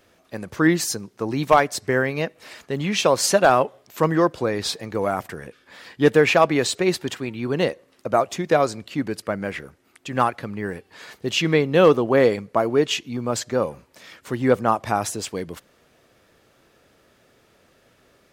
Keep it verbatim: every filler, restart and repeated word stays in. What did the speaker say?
and the priests and the Levites bearing it, then you shall set out from your place and go after it. Yet there shall be a space between you and it, about two thousand cubits by measure. Do not come near it, that you may know the way by which you must go, for you have not passed this way before.